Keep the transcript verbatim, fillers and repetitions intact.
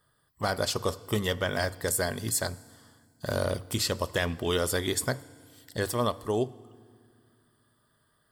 váltásokat könnyebben lehet kezelni, hiszen kisebb a tempója az egésznek. Illetve van a Pro,